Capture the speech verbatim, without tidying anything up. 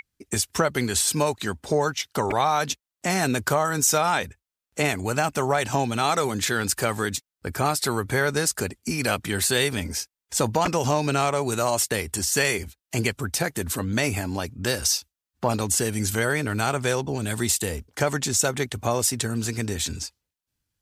is prepping to smoke your porch, garage, and the car inside. And without the right home and auto insurance coverage, the cost to repair this could eat up your savings. So bundle home and auto with Allstate to save and get protected from mayhem like this. Bundled savings vary and are not available in every state. Coverage is subject to policy terms and conditions.